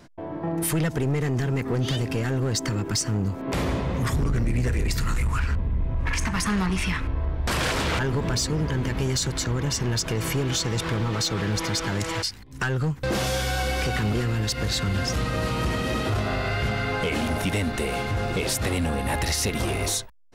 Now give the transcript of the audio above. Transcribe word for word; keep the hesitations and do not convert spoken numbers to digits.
Fui la primera en darme cuenta de que algo estaba pasando. Os juro que en mi vida había visto nada igual. ¿Qué está pasando, Alicia? Algo pasó durante aquellas ocho horas en las que el cielo se desplomaba sobre nuestras cabezas. Algo que cambiaba a las personas. El incidente. Estreno en A tres Series.